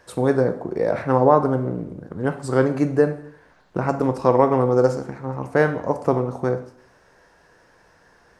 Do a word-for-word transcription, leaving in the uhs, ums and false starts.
اسمه ايه ده، ك- احنا مع بعض من من احنا صغيرين جدا لحد ما اتخرجنا من المدرسة، فاحنا حرفيا اكتر من اخوات.